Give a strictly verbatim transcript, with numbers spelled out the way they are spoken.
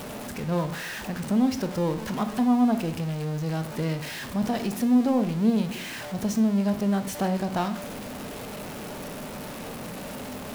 ですけど、なんかその人とたまたま会わなきゃいけない用事があって、またいつも通りに私の苦手な伝え方